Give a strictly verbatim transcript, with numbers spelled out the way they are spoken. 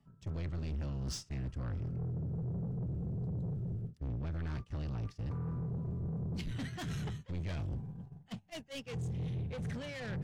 to Waverly Hills Sanatorium. I mean, whether or not Kelly likes it, we go. I think it's it's clear